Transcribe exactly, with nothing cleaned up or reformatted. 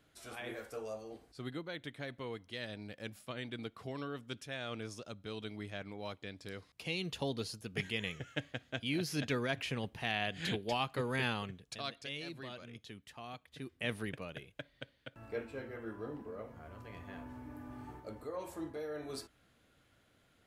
Just I, we have to level. So we go back to Kaipo again and find in the corner of the town is a building we hadn't walked into. Kane told us at the beginning, use the directional pad to walk around talk and the to A everybody. Button to talk to everybody. Gotta check every room, bro. I don't think I have. A girl from Baron was...